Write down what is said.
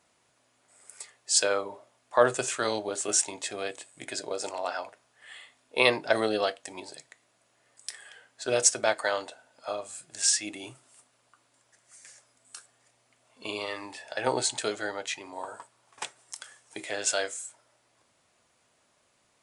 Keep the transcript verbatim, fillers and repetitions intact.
So part of the thrill was listening to it because it wasn't allowed. And I really liked the music. So that's the background of the C D. And I don't listen to it very much anymore because I've